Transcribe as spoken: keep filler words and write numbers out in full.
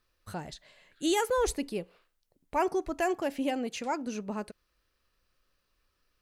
пхаєш. І я знову ж таки, пан Клопотенко офігенний чувак, дуже багато